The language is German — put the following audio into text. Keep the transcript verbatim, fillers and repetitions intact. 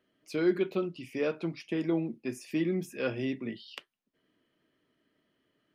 zögerten die Fertigstellung des Films erheblich.